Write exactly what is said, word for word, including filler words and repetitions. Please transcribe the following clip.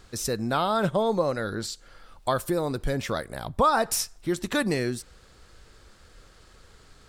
It said non-homeowners are feeling the pinch right now. But here's the good news.